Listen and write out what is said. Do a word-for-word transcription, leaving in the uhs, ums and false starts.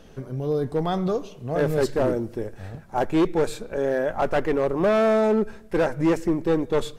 En modo de comandos, ¿no? Efectivamente. Aquí, pues, eh, ataque normal, tras diez intentos